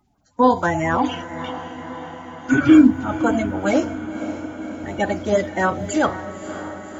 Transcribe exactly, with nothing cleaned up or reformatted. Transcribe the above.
full by now. I'll put him away. I gotta get out Jill.